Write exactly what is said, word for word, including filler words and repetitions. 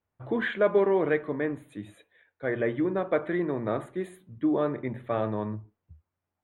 La kuŝlaboro rekomencis, kaj la juna patrino naskis duan infanon.